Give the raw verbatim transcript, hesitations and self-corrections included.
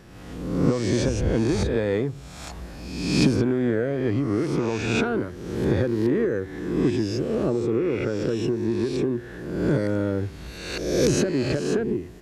Notice it says, and this day is the new year, the Hebrew, it's the Rosh Hashanah, the head of the year, which is almost a literal translation of the Egyptian uh, Sebi, Tet Sebi.